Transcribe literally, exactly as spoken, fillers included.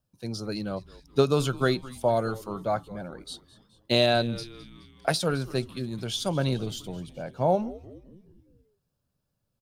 things that, you know, th those are great fodder for documentaries. And I started to think, you know, there's so many of those stories back home.